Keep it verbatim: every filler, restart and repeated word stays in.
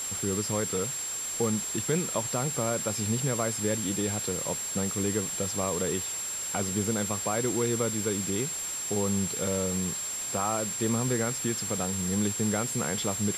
dafür bis heute. Und ich bin auch dankbar, dass ich nicht mehr weiß, wer die Idee hatte, ob mein Kollege das war oder ich. Also wir sind einfach beide Urheber dieser Idee und ähm, da, dem haben wir ganz viel zu verdanken, nämlich dem ganzen Einschlafen mit